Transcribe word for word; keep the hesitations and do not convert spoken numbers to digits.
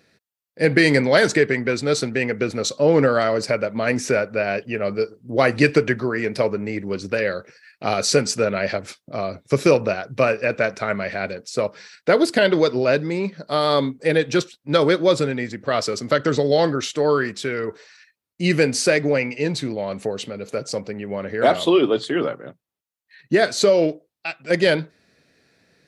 And being in the landscaping business and being a business owner, I always had that mindset that, you know, the, why get the degree until the need was there? Uh, since then, I have uh, fulfilled that. But at that time, I hadn't. So that was kind of what led me. Um, and it just, no, it wasn't an easy process. In fact, there's a longer story to even segueing into law enforcement, if that's something you want to hear. Absolutely. About. Let's hear that, man. Yeah. So again,